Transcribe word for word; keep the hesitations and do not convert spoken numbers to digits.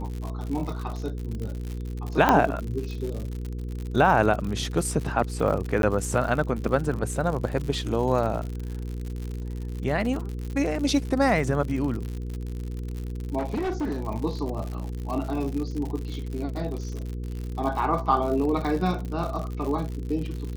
كانت مامتك حبسك حبسك لا ما تنزلش كده؟ لا لا مش قصة حبسه او كده، بس انا انا كنت بنزل، بس انا ما بحبش اللي هو يعني مش اجتماعي زي ما بيقولوا. ما في ناس ما بص، هو وانا انا بنفسي ما كنتش اجتماعي، بس انا اتعرفت على اللي بقول لك عليه ده ده اكتر واحد في الدنيا شفته